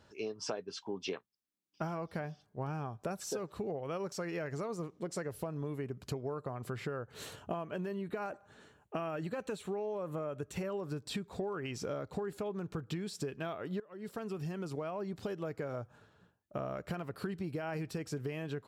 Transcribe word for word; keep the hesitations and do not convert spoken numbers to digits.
inside the school gym. Oh, okay. Wow. That's so cool. That looks like, yeah, because that was a, looks like a fun movie to, to work on for sure. Um, and then you got uh, you got this role of uh, the Tale of the Two Corys. Uh, Corey Feldman produced it. Now, are you, are you friends with him as well? You played like a uh, kind of a creepy guy who takes advantage of